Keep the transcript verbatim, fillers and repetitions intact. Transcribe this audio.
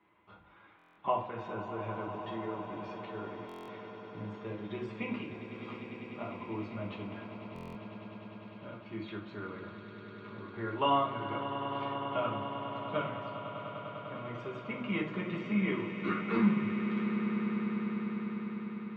office as the head of the G O V security. And instead it is Finky, um, who was mentioned a few strips earlier, who appeared long ago. Um, so anyways, Emily says, Finky, it's good to see you.